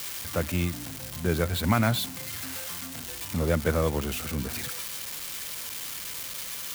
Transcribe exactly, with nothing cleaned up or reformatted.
Está aquí desde hace semanas. No había empezado, pues eso es un decir.